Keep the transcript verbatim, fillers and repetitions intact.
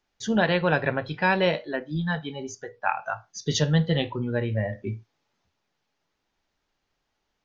Nessuna regola grammaticale ladina viene rispettata, specialmente nel coniugare i verbi.